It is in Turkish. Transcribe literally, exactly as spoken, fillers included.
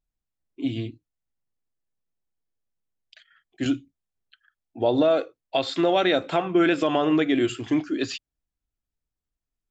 I hı. Güz Valla aslında var ya tam böyle zamanında geliyorsun çünkü eski